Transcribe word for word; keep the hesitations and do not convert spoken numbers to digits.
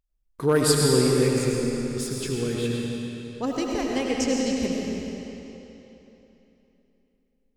gracefully exit the situation. Well, I think that negativity can